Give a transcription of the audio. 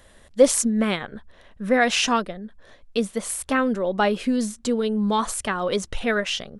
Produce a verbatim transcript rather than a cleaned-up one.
This man, Vereshchagin, is the scoundrel by whose doing Moscow is perishing.